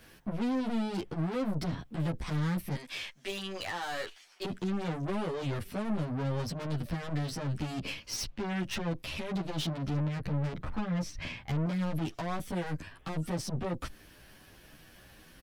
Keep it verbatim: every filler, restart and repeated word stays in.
really lived the path and being uh, in, in your role, your former role as one of the founders of the Spiritual Care Division of the American Red Cross, and now the author of this book,